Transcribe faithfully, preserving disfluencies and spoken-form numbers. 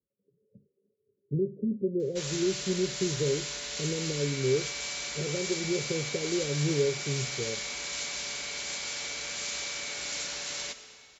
L'équipe n'aura joué qu'une saison en Allemagne avant de venir s'installer à New Westminster.